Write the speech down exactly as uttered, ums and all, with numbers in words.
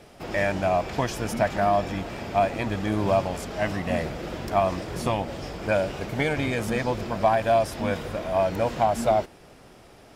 and uh, push this technology uh, into new levels every day. Um, so the, the community is able to provide us with uh, no-cost software.